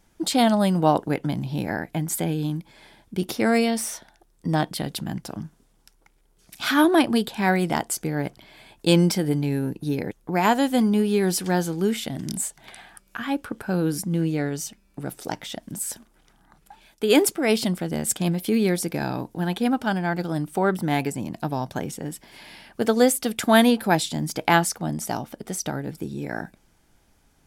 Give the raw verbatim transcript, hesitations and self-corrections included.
I'm channeling Walt Whitman here and saying, be curious, not judgmental. How might we carry that spirit into the new year? Rather than New Year's resolutions, I propose New Year's reflections. The inspiration for this came a few years ago when I came upon an article in Forbes magazine, of all places, with a list of twenty questions to ask oneself at the start of the year.